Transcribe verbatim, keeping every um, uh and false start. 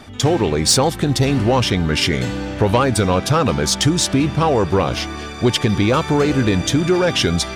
totally self-contained washing machine provides an autonomous two-speed power brush, which can be operated in two directions